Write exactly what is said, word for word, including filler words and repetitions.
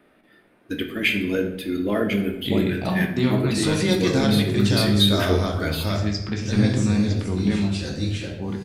The depression led to large unemployment and poverty. Esto hacía que darle fecha a es precisamente uno de mis problemas.